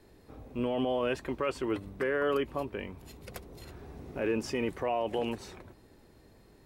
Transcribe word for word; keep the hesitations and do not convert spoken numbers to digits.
normal. This compressor was barely pumping. I didn't see any problems.